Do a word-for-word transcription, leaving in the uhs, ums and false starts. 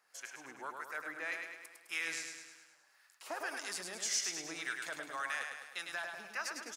who we work with every day, is Kevin is an interesting leader, Kevin Garnett, in that he doesn't just